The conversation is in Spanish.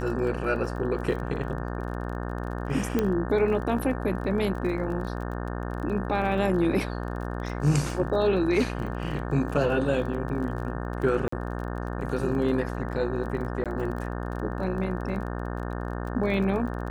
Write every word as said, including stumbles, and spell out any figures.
cosas muy raras por lo que veo. Sí, pero no tan frecuentemente, digamos, un par al año, digo, o todos los días. Un par al año, uy, no, qué horror. Hay cosas muy inexplicables definitivamente. Totalmente. Bueno,